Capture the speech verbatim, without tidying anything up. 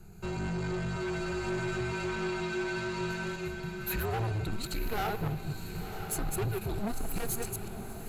Führung durch den Garten. Zum Sinne berufen jetzt